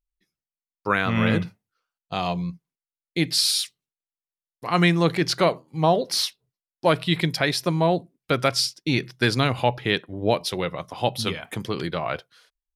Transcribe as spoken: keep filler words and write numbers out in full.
brown mm. red. Um, it's, I mean, look, it's got malts. Like, you can taste the malt, but that's it. There's no hop hit whatsoever. The hops have yeah. completely died.